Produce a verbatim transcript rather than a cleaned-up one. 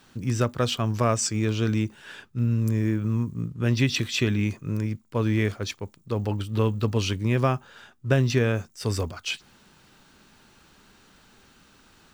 I zapraszam Was, jeżeli będziecie chcieli podjechać do, do, do Bożygniewa, będzie co zobaczyć.